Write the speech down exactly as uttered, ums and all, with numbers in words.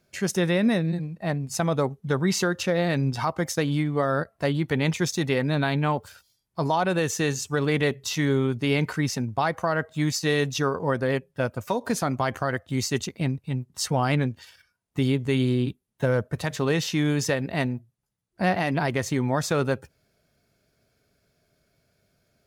interested in and, and some of the, the research and topics that you are, that you've been interested in. And I know a lot of this is related to the increase in byproduct usage or, or the, the, the focus on byproduct usage in, in swine and the, the, the potential issues and, and, and I guess even more so the